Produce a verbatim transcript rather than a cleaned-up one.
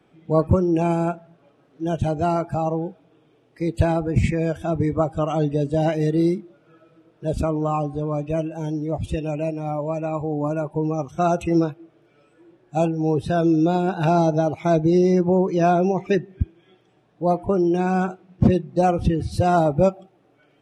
وكنا نتذاكر كتاب الشيخ أبي بكر الجزائري، نسأل الله عز وجل أن يحسن لنا وله ولكم الخاتمة، المسمى هذا الحبيب يا محب. وكنا في الدرس السابق